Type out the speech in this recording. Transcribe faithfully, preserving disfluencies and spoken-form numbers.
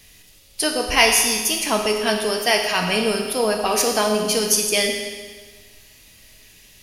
这个派系经常被看作在卡梅伦作为保守党领袖期间